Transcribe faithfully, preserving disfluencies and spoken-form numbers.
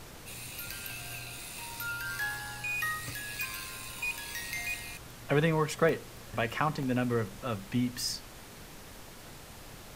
Everything works great. By counting the number of, of beeps